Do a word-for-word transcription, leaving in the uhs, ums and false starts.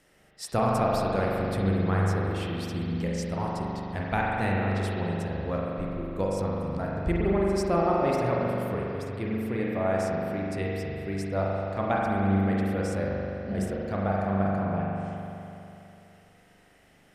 Startups are going through too many mindset issues to even get started. And back then, I just wanted to work with people who got something. Like the people who wanted to start up, I used to help them for free. I used to give them free advice and free tips and free stuff. Come back to me when you've made your first sale. I used to come back, come back, come back.